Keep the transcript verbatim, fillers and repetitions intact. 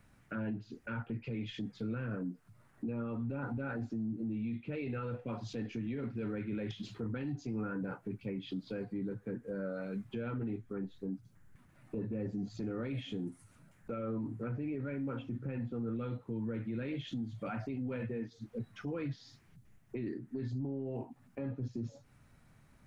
and application to land. Now, that, that is in, in the U K. In other parts of Central Europe, there are regulations preventing land application. So if you look at uh, Germany, for instance, there's incineration. So I think it very much depends on the local regulations, but I think where there's a choice, it, there's more emphasis